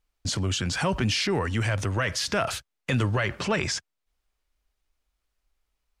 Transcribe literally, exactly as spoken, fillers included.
Solutions help ensure you have the right stuff in the right place